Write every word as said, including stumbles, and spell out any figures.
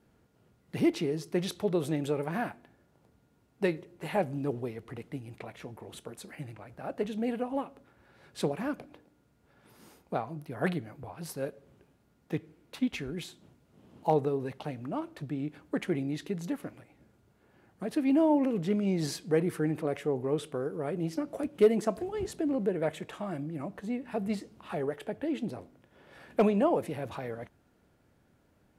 The hitch is they just pulled those names out of a hat. They, they have no way of predicting intellectual growth spurts or anything like that. They just made it all up. So what happened? Well, the argument was that the teachers, although they claimed not to be, were treating these kids differently. Right? So if you know little Jimmy's ready for an intellectual growth spurt, right, and he's not quite getting something, well, you spend a little bit of extra time, you know, because you have these higher expectations of it. And we know if you have higher expectations,